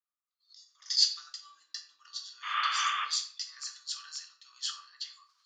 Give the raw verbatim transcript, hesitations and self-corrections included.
Participa activamente en numerosos eventos, foros y unidades defensoras del audiovisual gallego.